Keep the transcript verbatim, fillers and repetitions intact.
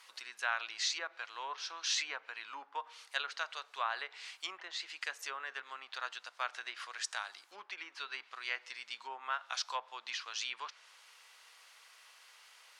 utilizzarli sia per l'orso sia per il lupo e allo stato attuale intensificazione del monitoraggio da parte dei forestali, utilizzo dei proiettili di gomma a scopo dissuasivo.